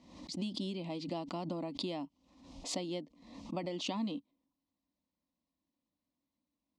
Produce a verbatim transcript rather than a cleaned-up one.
نزدیکی رہائش گاہ کا دورہ کیا۔ سید وڈل شاہ نے